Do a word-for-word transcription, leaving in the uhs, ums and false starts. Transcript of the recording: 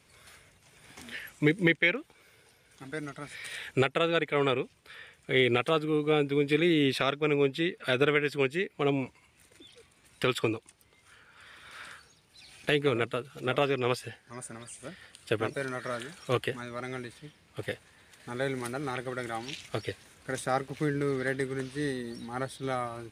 మీ మీ పేరు? నా పేరు నటరాజ్. నటరాజ్ గారు ఇక్కడ ఉన్నారు. ఈ నటరాజ్ గారి గురించి ఈ షార్క్ పని గురించి అదర్ వెరైటీస్ గురించి మనం తెలుసుకుందాం. Thank you Nataraj. నటరాజ్ గారు నమస్తే. నమస్తే నమస్తే సార్. చెప్పండి. నా పేరు నటరాజ్. ఓకే. మాది వరంగల్ డిస్ట్రిక్ట్. ఓకే. నల్లవేలి మండల్ నారకపేట గ్రామం. ఓకే. ఇక్కడ షార్క్ ఫీల్డ్ వెరైటీ గురించి మహారాష్ట్రలో